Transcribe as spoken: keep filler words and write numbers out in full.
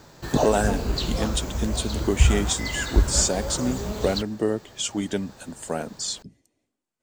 planned, he entered into negotiations with Saxony, Brandenburg, Sweden and France.